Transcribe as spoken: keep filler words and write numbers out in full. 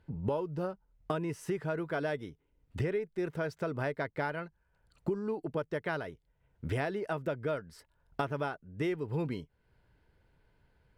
बौद्ध अनि सिखहरूका लागि धेरै तीर्थस्थल भएका कारण कुल्लु उपत्यकालाई भ्याली अफ द गड्स अथवा देव भूमि